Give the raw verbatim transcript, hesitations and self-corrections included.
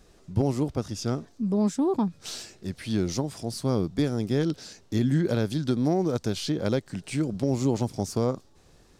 Bonjour Patricia. Bonjour. Et puis Jean-François Béringuel, élu à la ville de Mende, attaché à la culture. Bonjour Jean-François.